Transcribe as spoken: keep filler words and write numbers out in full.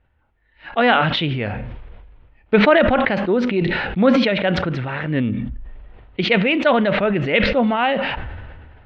Euer Archie hier. Bevor der Podcast losgeht, muss ich euch ganz kurz warnen. Ich erwähne es auch in der Folge selbst nochmal,